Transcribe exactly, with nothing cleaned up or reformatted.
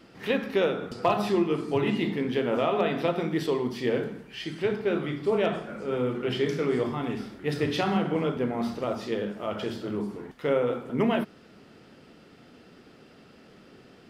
Cred că spațiul politic în general a intrat în disoluție și cred că victoria președintelui Iohannis este cea mai bună demonstrație a acestui lucru. Că nu mai